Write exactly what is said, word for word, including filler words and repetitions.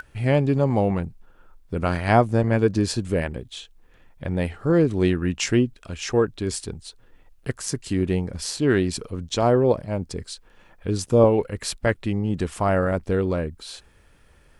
hand in a moment that I have them at a disadvantage, and they hurriedly retreat a short distance, executing a series of gyral antics as though expecting me to fire at their legs.